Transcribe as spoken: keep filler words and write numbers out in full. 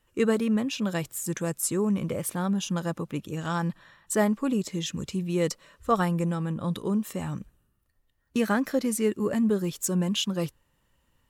über die Menschenrechtssituation in der Islamischen Republik Iran seien politisch motiviert, voreingenommen und unfair. Iran kritisiert U N-Bericht zur Menschenrechts